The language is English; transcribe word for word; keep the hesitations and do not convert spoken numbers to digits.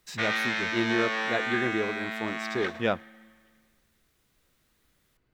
absolutely. in Europe that you're going to be able to influence too. Yeah.